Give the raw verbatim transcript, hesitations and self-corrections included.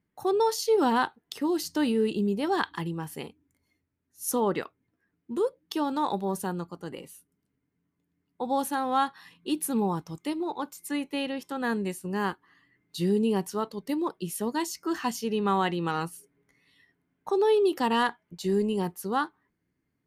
この詩は教師という意味ではありません。僧侶、仏教のお坊さんのことです。お坊さんはいつもはとても落ち着いている人なんですが、じゅうにがつはとても忙しく走り回ります。この意味からじゅうにがつは